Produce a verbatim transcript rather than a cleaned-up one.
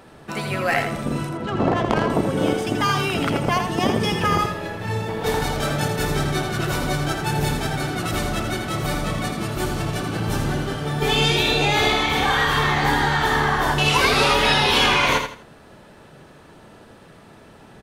The U N。祝福大家虎年行大运，全家平安健康。新年快乐！